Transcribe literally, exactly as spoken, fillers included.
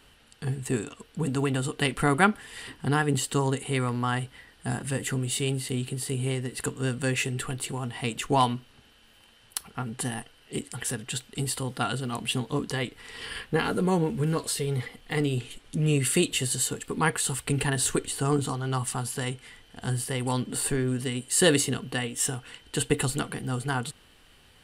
uh, through with the Windows Update program, and I've installed it here on my uh, virtual machine. So you can see here that it's got the version twenty-one H one, and uh, it, like I said, I've just installed that as an optional update. Now at the moment we're not seeing any new features as such, but Microsoft can kind of switch those on and off as they as they want through the servicing update. So just because they're not getting those now